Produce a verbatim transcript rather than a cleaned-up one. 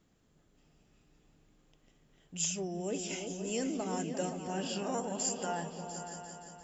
джой не надо пожалуйста